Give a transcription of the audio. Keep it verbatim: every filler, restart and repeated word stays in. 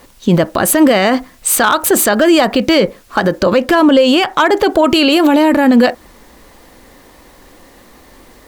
இந்த பசங்க சாக்ஸ சகதியாக்கிட்டு அதை துவைக்காமலேயே அடுத்த போட்டியிலேயே விளையாடுறானுங்க.